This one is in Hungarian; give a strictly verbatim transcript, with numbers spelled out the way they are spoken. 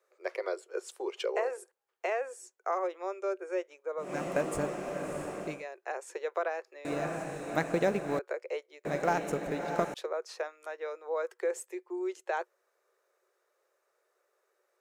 Nekem ez, ez furcsa volt. Ez, ez, ahogy mondod, az egyik dolog nem tetszett. Igen, ez, hogy a barátnője, meg hogy alig voltak együtt, meg látszott, hogy kapcsolat sem nagyon volt köztük úgy, tehát